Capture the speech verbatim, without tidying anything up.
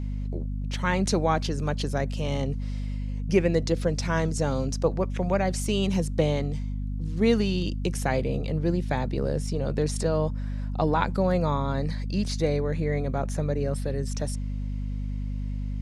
trying to watch as much as I can given the different time zones. But what from what I've seen has been really exciting and really fabulous. You know, there's still a lot going on. Each day we're hearing about somebody else that is testing.